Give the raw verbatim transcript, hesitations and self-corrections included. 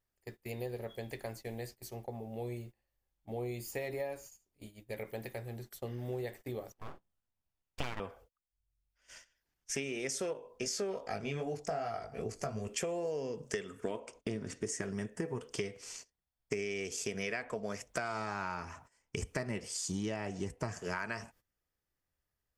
que tiene de repente canciones que son como muy, muy serias y de repente canciones que son muy activas, ¿no? Claro. Sí, eso, eso a mí me gusta, me gusta mucho del rock, eh, especialmente porque te genera como esta, esta energía y estas ganas